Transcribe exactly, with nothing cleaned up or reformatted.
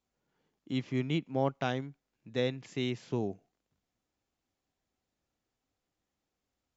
if you need more time then say so